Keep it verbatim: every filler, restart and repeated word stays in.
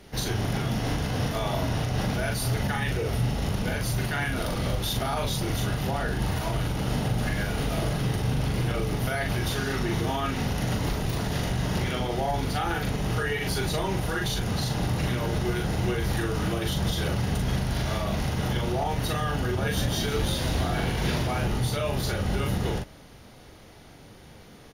Um, that's the kind of that's the kind of spouse that's required, you know. And, and uh, you know, the fact that you're going to be gone, you know, a long time creates its own frictions, you know, with with your relationship. Uh, you know, long-term relationships, by, you know, by themselves have difficult